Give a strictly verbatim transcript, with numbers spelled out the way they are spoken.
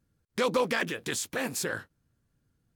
Go-Go Gadget Dispenser!